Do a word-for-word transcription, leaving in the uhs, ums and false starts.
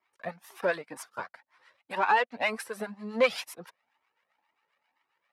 Ein völliges Wrack. Ihre alten Ängste sind nichts im